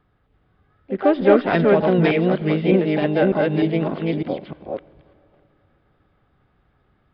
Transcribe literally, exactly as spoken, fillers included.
Because those are important waves not within the standard earning of people.